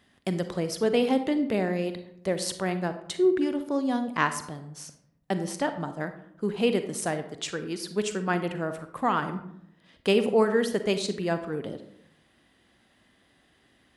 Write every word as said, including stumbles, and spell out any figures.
In the place where they had been buried, there sprang up two beautiful young aspens, and the stepmother, who hated the sight of the trees, which reminded her of her crime, gave orders that they should be uprooted.